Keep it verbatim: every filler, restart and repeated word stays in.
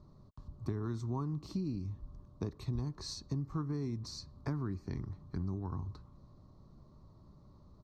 There is one key that connects and pervades everything in the world.